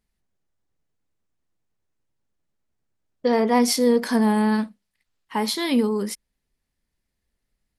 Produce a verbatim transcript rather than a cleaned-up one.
对，但是可能还是有。